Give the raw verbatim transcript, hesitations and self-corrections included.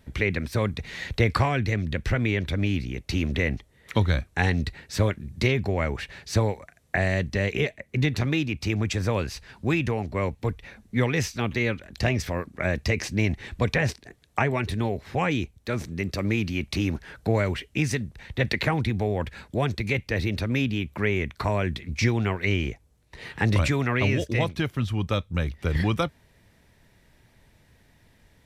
played them. So they called them the Premier Intermediate team then. Okay. And so they go out. So uh, the, the intermediate team, which is us, we don't go out. But your listener there, thanks for uh, texting in. But that's, I want to know, why doesn't the intermediate team go out? Is it that the county board want to get that intermediate grade called Junior A? And the right. Junior A and is... W- what difference would that make then? Would that